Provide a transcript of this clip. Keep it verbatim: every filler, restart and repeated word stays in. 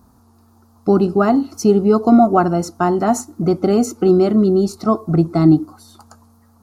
Por igual sirvió como guardaespaldas de tres primer ministro británicos.